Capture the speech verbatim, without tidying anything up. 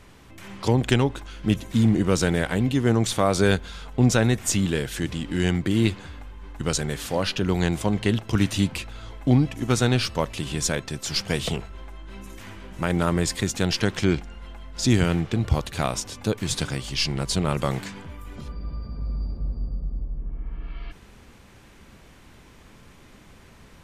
Grund genug, mit ihm über seine Eingewöhnungsphase und seine Ziele für die ÖMB, über seine Vorstellungen von Geldpolitik und über seine sportliche Seite zu sprechen. Mein Name ist Christian Stöckl. Sie hören den Podcast der Österreichischen Nationalbank.